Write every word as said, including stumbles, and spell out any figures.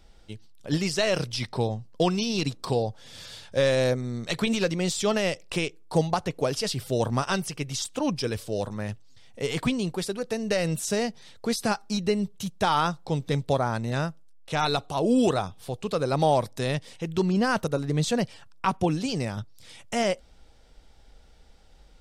lisergico, onirico, ehm, e quindi la dimensione che combatte qualsiasi forma, anzi che distrugge le forme. E, e quindi in queste due tendenze, questa identità contemporanea che ha la paura fottuta della morte è dominata dalla dimensione apollinea. È